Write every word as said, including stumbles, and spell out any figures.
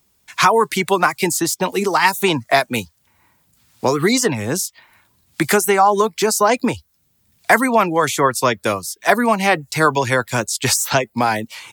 How are people not consistently laughing at me? Well, the reason is because they all look just like me. Everyone wore shorts like those. Everyone had terrible haircuts just like mine.